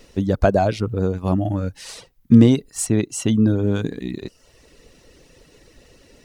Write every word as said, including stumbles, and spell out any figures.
Il n'y a pas d'âge, euh, vraiment. Euh, mais c'est, c'est une... Euh,